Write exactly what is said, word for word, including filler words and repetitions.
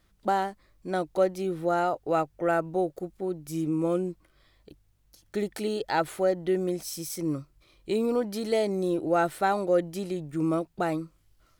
Kpa na Cote d'Ivoire wakula bo Coupe du Monde klikli afoué deux mille six no. Inyunu dile ni wafa ngodi li juma kpany.